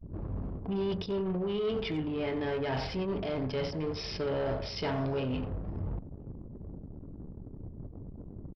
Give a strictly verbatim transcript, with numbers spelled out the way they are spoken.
Lee Kim Wee, Juliana Yasin, and Jasmine Se Xiang Wei.